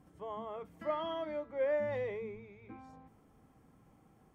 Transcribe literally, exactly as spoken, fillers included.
far from your grace.